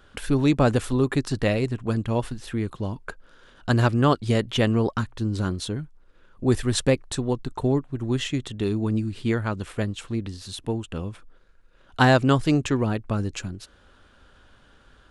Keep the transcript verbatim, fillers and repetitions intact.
fully by the felucca today that went off at three o'clock, and have not yet General Acton's answer with respect to what the court would wish you to do when you hear how the French fleet is disposed of, I have nothing to write by the trans.